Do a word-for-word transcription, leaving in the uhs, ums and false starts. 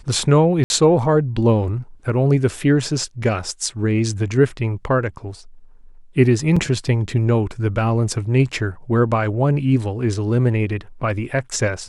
The snow is so hard blown that only the fiercest gusts raise the drifting particles. It is interesting to note the balance of nature whereby one evil is eliminated by the excess